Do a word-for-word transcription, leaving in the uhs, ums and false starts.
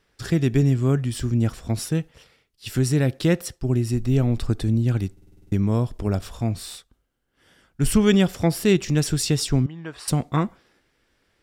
rencontrer des bénévoles du Souvenir français qui faisaient la quête pour les aider à entretenir les des morts pour la France. Le Souvenir français est une association mille neuf cent un